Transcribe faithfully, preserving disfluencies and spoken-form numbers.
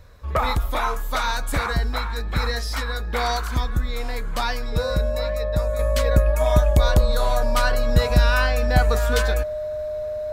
Big four five, tell that nigga get that shit up. Dogs hungry and they biting, little nigga don't get bit apart. Body almighty nigga, I ain't never switch up.